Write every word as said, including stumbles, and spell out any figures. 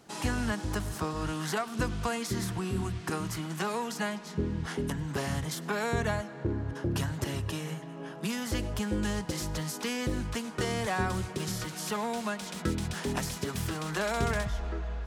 Looking at the photos of the places we would go to those nights in Venice, but I can't take it. Music in the distance, didn't think that I would miss it so much. I still feel the rush.